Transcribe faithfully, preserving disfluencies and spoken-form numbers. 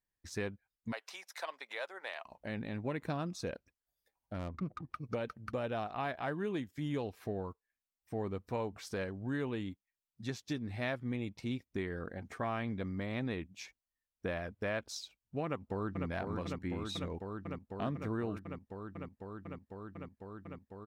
He said, my teeth come together now. And and what a concept. Um, but but uh, I, I really feel for for the folks that really just didn't have many teeth there and trying to manage that. That's what a burden that must be. So I'm thrilled.